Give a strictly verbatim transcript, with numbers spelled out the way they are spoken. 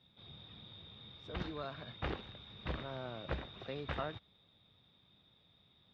Somebody wanna, wanna play card?